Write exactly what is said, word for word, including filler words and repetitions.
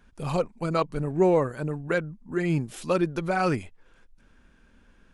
The hut went up in a roar, and a red rain flooded the valley.